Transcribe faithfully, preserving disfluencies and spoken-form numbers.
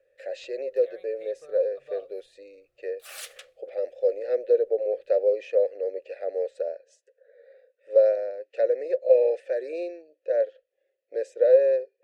خشنی داده به مصرع فردوسی که خب همخوانی هم داره با محتوای شاهنامه که حماسه است و کلمه آفرین در مصرع